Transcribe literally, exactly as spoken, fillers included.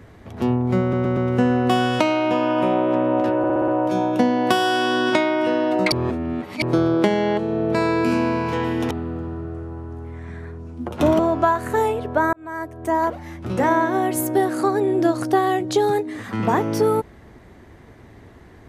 با بخیر به مکتب درس بخوان دختر جان، و تو